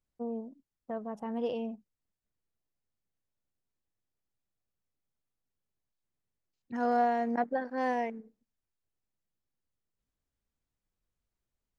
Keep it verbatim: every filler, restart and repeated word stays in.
طيب. طب هتعملي ايه؟ هو المبلغ